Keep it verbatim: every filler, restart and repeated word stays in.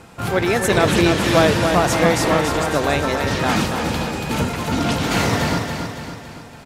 For the instant upbeat, but Plus very smart, just delaying it in time.